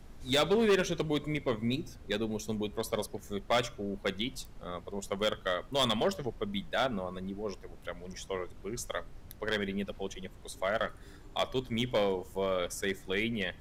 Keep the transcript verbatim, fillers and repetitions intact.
Я был уверен, что это будет мипа в мид. Я думал, что он будет просто распуфывать пачку, уходить. Потому что ВРК, ну, она может его побить, да, но она не может его прям уничтожить быстро. По крайней мере, не до получения фокус-файра. А тут мипа в сейф-лейне